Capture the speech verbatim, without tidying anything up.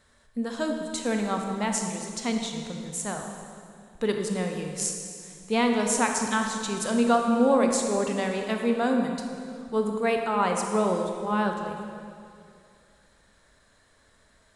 in the hope of turning off the messenger's attention from himself. But it was no use. The Anglo-Saxon attitudes only got more extraordinary every moment, while the great eyes rolled wildly.